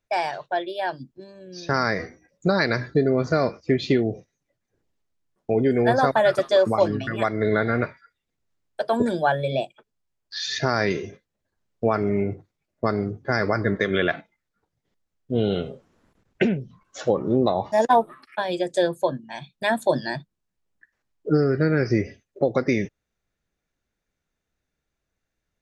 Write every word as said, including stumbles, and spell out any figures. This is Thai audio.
แต่อควาเรียมอืมใช่ได้นะยูนิเวอร์แซลชิวๆโหยูนิเวแล้วเราอร์แซลไปเราจะเจอฝวันไปนไหมเนี่ยวันหนึ่งแล้วนั่นอ่ะก็ต้องหนึ่งวันเลยแหละใช่วันวันใช่วันเต็มๆเลยแหละอืมฝนเหรอแล้วเราไปจะเจอฝนไหมหน้าฝนนะเออนั่นน่ะสิปกติ